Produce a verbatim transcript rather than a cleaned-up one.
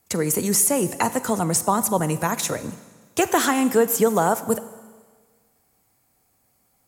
that use safe, ethical, and responsible manufacturing. Get the high-end goods you'll love with